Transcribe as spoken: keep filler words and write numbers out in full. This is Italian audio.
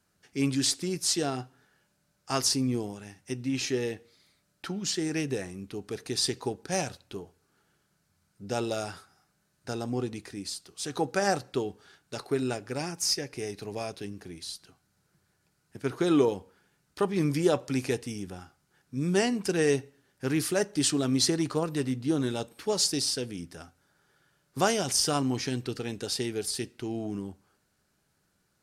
in giustizia al Signore e dice: tu sei redento perché sei coperto dalla, dall'amore di Cristo, sei coperto da quella grazia che hai trovato in Cristo. E per quello, proprio in via applicativa, mentre rifletti sulla misericordia di Dio nella tua stessa vita, vai al Salmo centotrentasei, versetto uno,